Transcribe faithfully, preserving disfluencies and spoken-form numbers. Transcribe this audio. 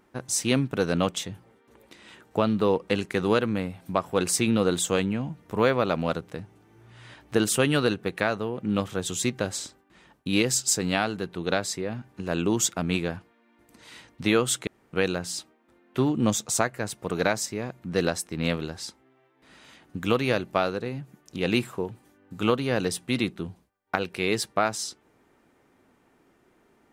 siempre de noche, cuando el que duerme bajo el signo del sueño prueba la muerte. Del sueño del pecado nos resucitas, y es señal de tu gracia la luz amiga. Dios que velas, tú nos sacas por gracia de las tinieblas. Gloria al Padre y al Hijo, gloria al Espíritu, al que es paz,